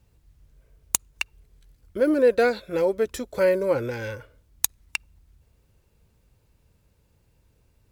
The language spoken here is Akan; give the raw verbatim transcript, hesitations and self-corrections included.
Memene da na wobetu kwan no ana?